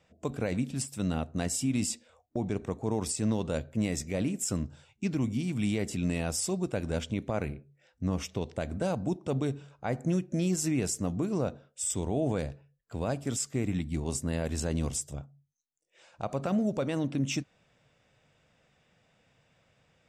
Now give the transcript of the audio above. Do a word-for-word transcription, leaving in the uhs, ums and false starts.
покровительственно относились обер-прокурор Синода князь Голицын и другие влиятельные особы тогдашней поры, но что тогда будто бы отнюдь неизвестно было суровое квакерское религиозное резонерство. А потому упомянутым читателям